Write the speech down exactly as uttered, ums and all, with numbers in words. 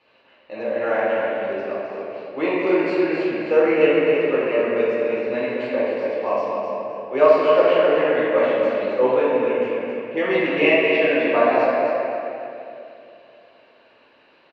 and their interactions with police officers. We included students from thirty different Pittsburgh neighborhoods to get as many perspectives as possible. We also structured our interview questions to be open and neutral. Here we began each interview by asking,